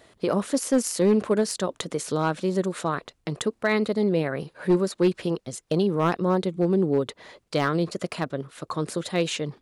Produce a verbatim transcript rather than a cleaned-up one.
The officers soon put a stop to this lively little fight and took Brandon and Mary, who was weeping as any right-minded woman would, down into the cabin for consultation.